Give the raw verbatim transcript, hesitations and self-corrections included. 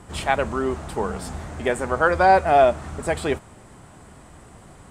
Chateaubrou Tours. You guys ever heard of that? Uh, it's actually a